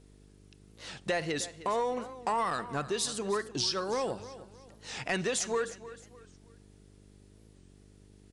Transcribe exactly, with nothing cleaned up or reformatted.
that his own arm, now this is the word zeroah, and this word